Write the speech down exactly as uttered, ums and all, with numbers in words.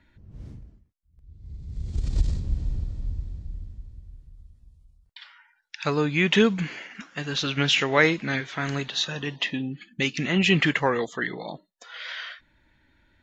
Hello YouTube, this is Mister White, and I finally decided to make an engine tutorial for you all.